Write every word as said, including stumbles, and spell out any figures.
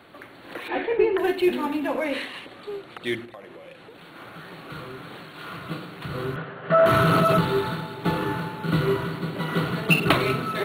I can be in the hood too, Tommy, don't worry. Dude, party Wyatt.